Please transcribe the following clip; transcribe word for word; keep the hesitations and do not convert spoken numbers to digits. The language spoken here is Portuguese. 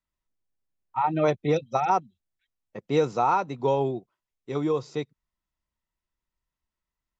Ah, não, é pesado. É pesado, igual eu e você.